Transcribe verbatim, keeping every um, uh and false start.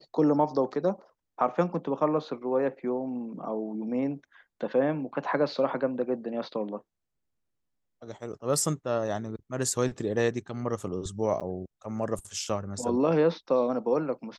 كل ما افضى وكده. حرفيا كنت بخلص الروايه في يوم او يومين، انت فاهم، وكانت حاجه الصراحه جامده جدا يا اسطى والله. حاجه حلوه. طب اصلا انت يعني بتمارس هوايه القرايه دي كم مره في الاسبوع او كم مره في الشهر مثلا؟ والله يا اسطى انا بقول لك